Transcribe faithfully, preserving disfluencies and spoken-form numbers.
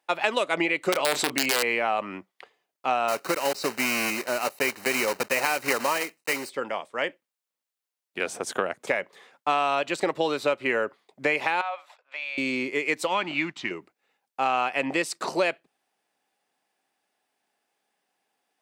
And look, I mean, it could also be a um, uh, could also be a, a fake video, but they have here. My thing's turned off, right? Yes, that's correct. Okay, uh, just gonna pull this up here. They have the. It's on YouTube, uh, and this clip.